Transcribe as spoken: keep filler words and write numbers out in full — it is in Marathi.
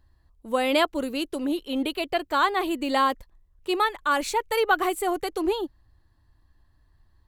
वळण्यापूर्वी तुम्ही इंडिकेटर का नाही दिलात? किमान आरशात तरी बघायचे होते तुम्ही.